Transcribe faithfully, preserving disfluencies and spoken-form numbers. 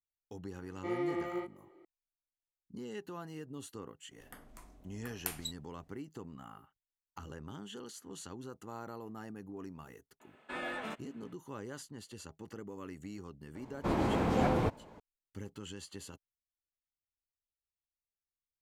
objavila len nedávno. Nie je to ani jedno storočie. Nie, že by nebola prítomná, ale manželstvo sa uzatváralo najmä kvôli majetku. Jednoducho a jasne ste sa potrebovali výhodne vydať, pretože ste sa